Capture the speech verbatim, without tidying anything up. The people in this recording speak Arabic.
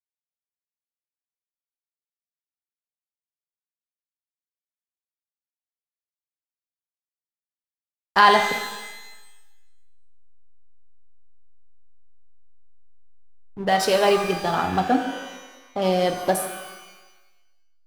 على فكرة ده شيء غريب جدا عامة. آه، بس